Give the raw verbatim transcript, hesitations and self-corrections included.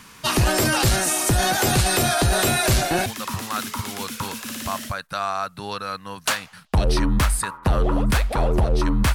Bunda pra um lado e pro outro, papai tá adorando, vem. Tô te macetando, vem que eu vou te macetando.